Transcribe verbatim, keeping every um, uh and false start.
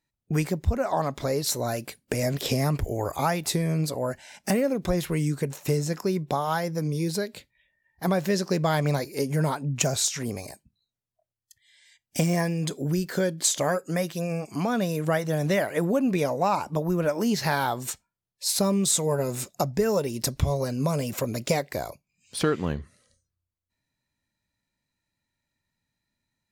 we could put it on a place like Bandcamp or iTunes or any other place where you could physically buy the music. And by physically buy, I mean like you're not just streaming it. And we could start making money right there and there. It wouldn't be a lot, but we would at least have some sort of ability to pull in money from the get-go. Certainly.